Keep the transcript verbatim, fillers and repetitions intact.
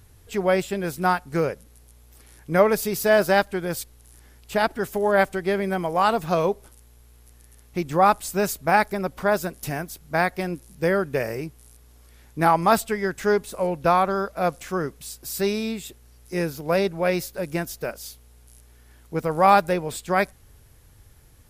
situation is not good. Notice he says after this, chapter four, after giving them a lot of hope, he drops this back in the present tense, back in their day. Now muster your troops, O daughter of troops. Siege is laid waste against us. With a rod they will strike